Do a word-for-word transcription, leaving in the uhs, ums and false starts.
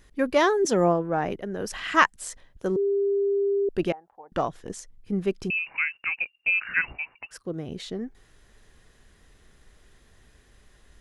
Your gowns are all right, and those hats, the began poor Dolphus, convicting exclamation.